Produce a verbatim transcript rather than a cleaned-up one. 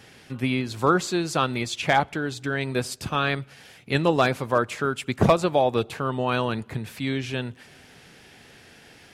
these verses, on these chapters during this time in the life of our church because of all the turmoil and confusion.